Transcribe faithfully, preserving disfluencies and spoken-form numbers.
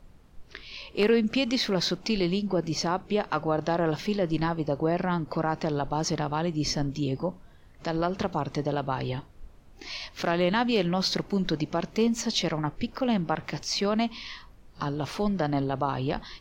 Ero in piedi sulla sottile lingua di sabbia a guardare la fila di navi da guerra ancorate alla base navale di San Diego dall'altra parte della baia. Fra le navi e il nostro punto di partenza c'era una piccola imbarcazione alla fonda nella baia